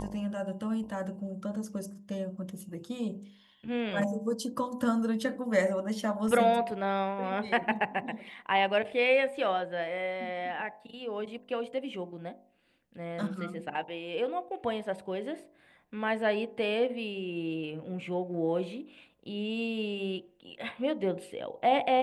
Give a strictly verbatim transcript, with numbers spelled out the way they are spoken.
eu tenho andado tão irritada com tantas coisas que têm acontecido aqui, mas Hum, eu vou te contando durante a conversa, eu vou deixar você pronto, não. primeiro. Aí agora eu fiquei ansiosa. É, aqui hoje, porque hoje teve jogo, né? Né, não sei se você Aham. sabe. Eu não acompanho essas coisas, mas aí teve um jogo hoje e, e- meu Deus do céu, é, é